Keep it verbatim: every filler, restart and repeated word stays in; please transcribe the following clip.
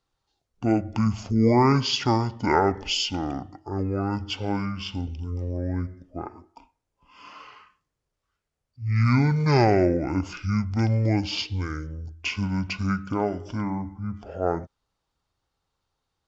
But before I start the episode, I want to tell you something really quick. You know, if you've been listening to the Takeout Therapy podcast,